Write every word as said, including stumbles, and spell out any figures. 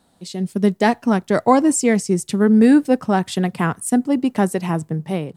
for the debt collector or the C R Cs to remove the collection account simply because it has been paid.